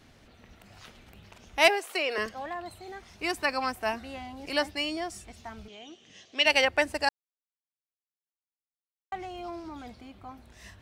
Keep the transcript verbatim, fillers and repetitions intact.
Hey, vecina. Hola, vecina. ¿Y usted cómo está? Bien. ¿Y, ¿Y los niños? Están bien. Mira que yo pensé que... Salí un momentico.